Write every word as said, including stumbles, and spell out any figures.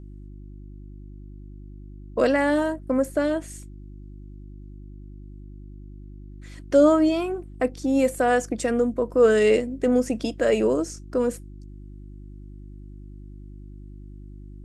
Hola, ¿cómo estás? ¿Todo bien? Aquí estaba escuchando un poco de, de musiquita y vos, ¿cómo es?